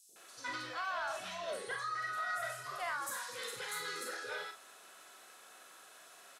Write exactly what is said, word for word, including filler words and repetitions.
啊，这样。